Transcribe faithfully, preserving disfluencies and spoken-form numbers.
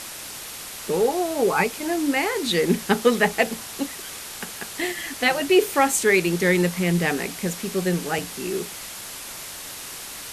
Oh, I can imagine how that that would be frustrating during the pandemic 'cause people didn't like you.